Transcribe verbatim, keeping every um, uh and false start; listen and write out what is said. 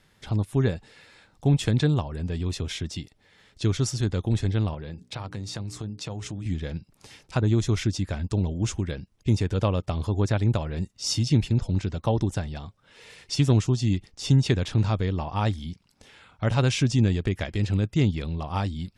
常的夫人龚全珍老人的优秀事迹。九十四岁的龚全珍老人扎根乡村，教书育人，他的优秀事迹感动了无数人，并且得到了党和国家领导人习近平同志的高度赞扬。习总书记亲切地称他为老阿姨，而他的事迹呢也被改编成了电影《老阿姨》，